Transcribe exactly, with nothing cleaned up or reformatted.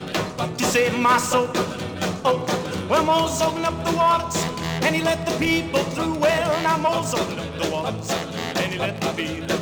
to save my soul. Oh, well, Moses opened up the waters and he let the people through. Well, now Moses opened up the waters and he let the people